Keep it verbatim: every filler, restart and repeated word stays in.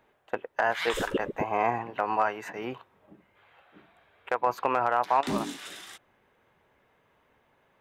चलिए ऐसे कर लेते हैं, लंबाई सही। क्या बॉस को मैं हरा पाऊंगा?